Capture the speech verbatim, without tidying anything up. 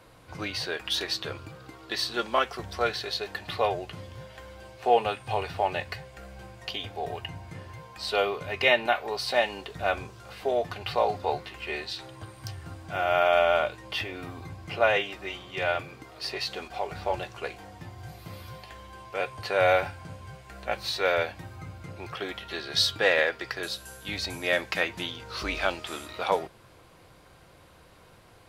research system. This is a microprocessor controlled four note polyphonic keyboard. So again, that will send um, four control voltages uh, to play the um, system polyphonically. But uh, that's uh, included as a spare, because using the M K B three hundred, the whole